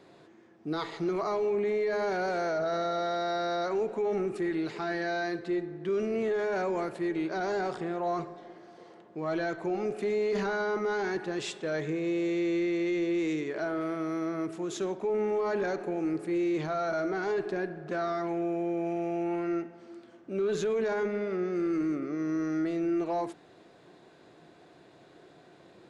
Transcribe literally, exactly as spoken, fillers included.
نحن أولياؤكم في الحياة الدنيا وفي الآخرة ولكم فيها ما تشتهي أنفسكم ولكم فيها ما تدعون نزلا من غفور